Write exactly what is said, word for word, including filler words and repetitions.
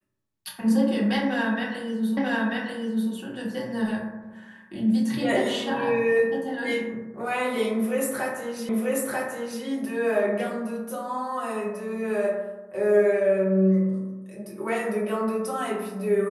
Donc c'est vrai que même, euh, même les réseaux, so- euh, même les réseaux sociaux deviennent euh, une Il y vitrine a, il y a d'achat une, il y a- catalogue. ouais, il y a une vraie stratégie, une vraie stratégie de euh, gain de temps, euh, de, euh, euh, de- ouais, de gain de temps et puis de